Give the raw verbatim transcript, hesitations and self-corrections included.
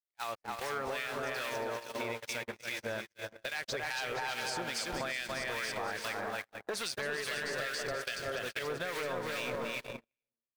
out in Borderlands, still needing a second season, that actually have, I'm assuming, a planned storyline. Like, like, like, this was very, like, start, start, start, like, there was no real need